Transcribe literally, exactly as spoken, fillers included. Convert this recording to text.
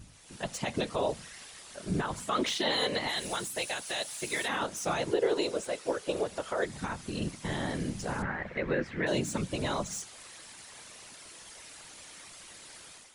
a technical malfunction, and once they got that figured out, so I literally was like working with the hard copy, and uh, it was really something else.